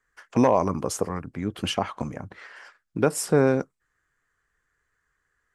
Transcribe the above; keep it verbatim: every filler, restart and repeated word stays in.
فالله أعلم بأسرار البيوت، مش هحكم يعني. بس